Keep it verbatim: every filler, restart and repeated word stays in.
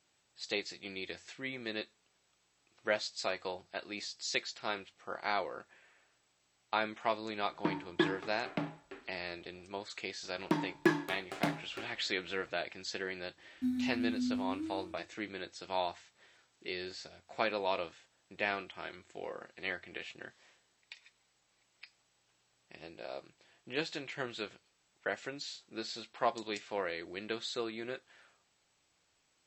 states that you need a three-minute rest cycle at least six times per hour. I'm probably not going to observe that, and in most cases I don't think manufacturers would actually observe that, considering that ten minutes of on followed by three minutes of off is uh, quite a lot of downtime for an air conditioner. And um, just in terms of reference, this is probably for a windowsill unit,